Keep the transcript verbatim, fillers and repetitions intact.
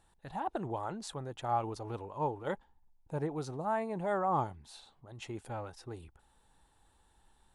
It happened once, when the child was a little older, that it was lying in her arms when she fell asleep.